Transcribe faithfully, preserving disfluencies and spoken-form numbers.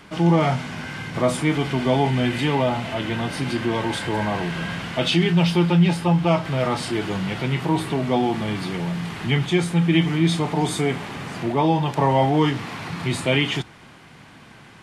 Прокуратура расследует уголовное дело о геноциде белорусского народа. Очевидно, что это не стандартное расследование, это не просто уголовное дело. В нем тесно переплелись вопросы уголовно-правовой, исторической,